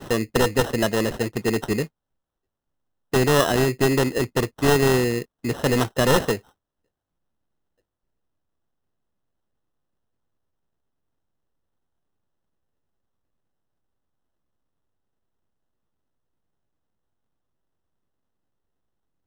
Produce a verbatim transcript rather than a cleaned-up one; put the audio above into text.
son tres veces la población que tiene Chile. Pero ahí entienden el por qué de, le sale más caro ese.